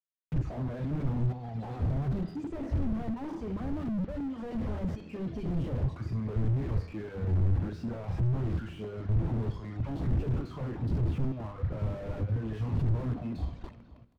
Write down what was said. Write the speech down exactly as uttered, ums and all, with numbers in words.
Si ça se fait vraiment, c'est vraiment une bonne nouvelle pour la sécurité des gens. Je pense que c'est une bonne idée parce que euh, le cyberharcèlement il touche euh, beaucoup d'entre nous. Je pense que quelles que soient les conceptions, euh, euh, les gens qui volent contre